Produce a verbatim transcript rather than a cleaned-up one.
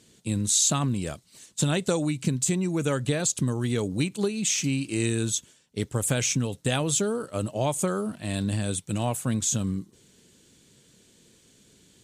insomnia. Tonight, though, we continue with our guest, Maria Wheatley. She is a professional dowser, an author, and has been offering some